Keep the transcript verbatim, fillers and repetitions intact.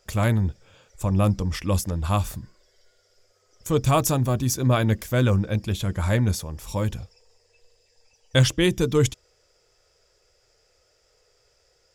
kleinen, von Land umschlossenen Hafen. Für Tarzan war dies immer eine Quelle unendlicher Geheimnisse und Freude. Er spähte durch die